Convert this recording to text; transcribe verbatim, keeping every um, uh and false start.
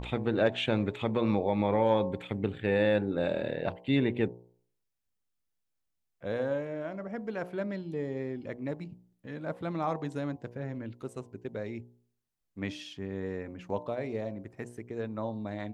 بتحب الاكشن، بتحب المغامرات، بتحب الخيال؟ آه، احكي لي كده. آه، انا بحب الافلام ال- الاجنبي. الافلام العربي زي ما انت فاهم القصص بتبقى ايه، مش آه، مش واقعية، يعني بتحس كده ان هم يعني